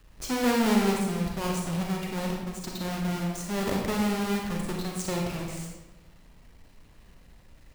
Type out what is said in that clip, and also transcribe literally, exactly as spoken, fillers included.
Two men listened whilst the heavy tread of Mister Jeremiah heard echoing in the passage and staircase.